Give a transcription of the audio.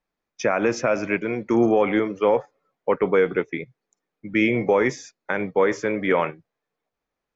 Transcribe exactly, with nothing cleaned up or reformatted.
Challis has written two volumes of autobiography, "Being Boyce" and "Boyce and Beyond".